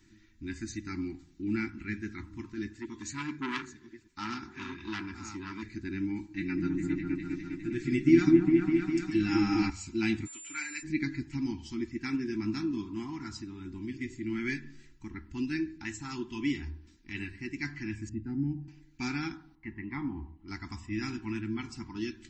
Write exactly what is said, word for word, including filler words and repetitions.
necesitamos una red de transporte eléctrico que se adecue a eh, las necesidades que tenemos en Andalucía. En definitiva, las, las infraestructuras eléctricas que estamos solicitando y demandando, no ahora, sino desde el dos mil diecinueve, corresponden a esas autovías energéticas que necesitamos para que tengamos la capacidad de poner en marcha proyectos